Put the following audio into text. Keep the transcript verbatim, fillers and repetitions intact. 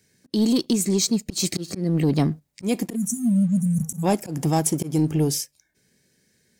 или излишне впечатлительным людям. Некоторые темы мы будем трактовать как двадцать один плюс.